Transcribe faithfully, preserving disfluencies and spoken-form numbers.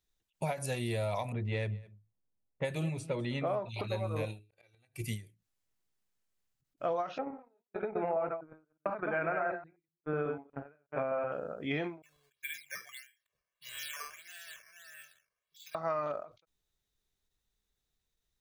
واحد زي عمرو دياب. هي دول المستولين اه كل على ال- مره. الاعلانات كتير. او عشان ترند، ما هو صاحب الاعلان عايز يجيب مشاهدات، فيهمه الصراحه.